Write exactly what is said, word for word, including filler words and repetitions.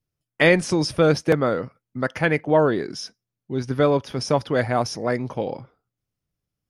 Ansel's first demo, "Mechanic Warriors", was developed for software house Langcore.